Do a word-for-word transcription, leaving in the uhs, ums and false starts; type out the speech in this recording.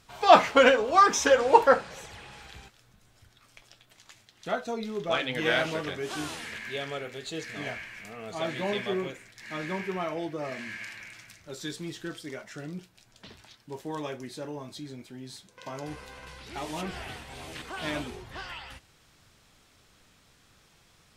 Fuck, when it works, it works! Did I tell you about Lightning or yeah, mother okay. bitches? Yeah, mother bitches? No. Yeah. I don't know. That's I was, going through, I was going through my old um, Assist Me scripts that got trimmed before like we settled on season three's final outline. And